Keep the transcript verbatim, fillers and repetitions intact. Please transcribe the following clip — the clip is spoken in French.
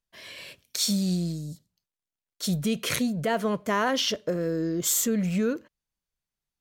qui, qui décrit davantage euh, ce lieu